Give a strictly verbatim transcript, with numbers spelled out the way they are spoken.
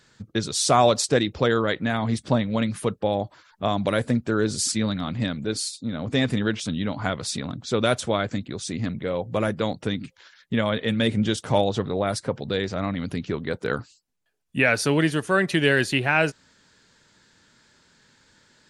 is a solid, steady player right now. He's playing winning football, um, but I think there is a ceiling on him. This, you know, with Anthony Richardson, you don't have a ceiling. So that's why I think you'll see him go. But I don't think, you know, in making just calls over the last couple of days, I don't even think he'll get there. Yeah, so what he's referring to there is he has